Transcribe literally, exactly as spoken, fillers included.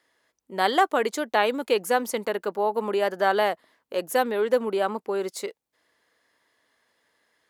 நல்லா படிச்சும் டைமுக்கு எக்ஸாம் சென்டருக்கு போக முடியாததால எக்ஸாம் எழுத முடியாம போயிருச்சு.